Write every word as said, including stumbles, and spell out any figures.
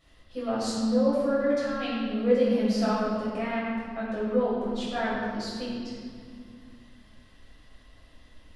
He lost no further time in ridding himself of the gag and the rope which bound his feet.